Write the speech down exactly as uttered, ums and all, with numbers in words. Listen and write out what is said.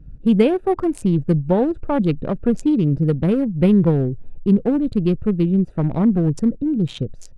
He therefore conceived the bold project of proceeding to the Bay of Bengal in order to get provisions from on board some English ships.